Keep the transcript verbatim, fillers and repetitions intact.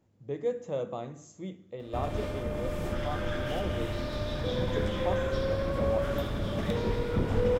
Bigger turbines sweep a larger area and pump more wind, which is costlier for water.